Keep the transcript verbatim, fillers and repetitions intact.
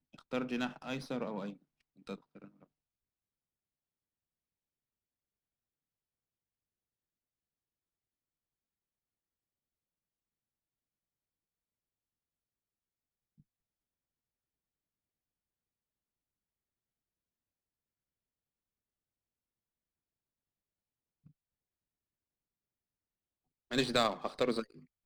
اختار جناح أيسر أو أيمن، أنت تختار. ماليش دعوة، هختاره زي